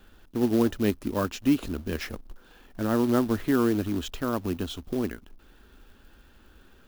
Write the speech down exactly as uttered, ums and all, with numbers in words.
They were going to make the archdeacon a bishop, and I remember hearing that he was terribly disappointed.